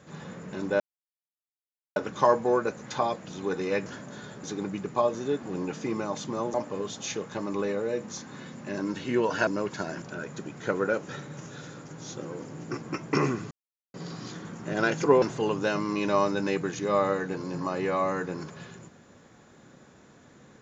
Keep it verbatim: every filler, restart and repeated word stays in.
And that uh, the cardboard at the top is where the eggs are going to be deposited. When the female smells compost, she'll come and lay her eggs, and he will have no time uh, to be covered up. So, and I throw a full of them, you know, in the neighbor's yard and in my yard, and